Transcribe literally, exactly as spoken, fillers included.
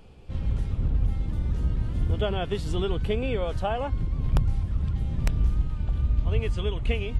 I don't know if this is a little kingy or a tailor. I think it's a little kingy.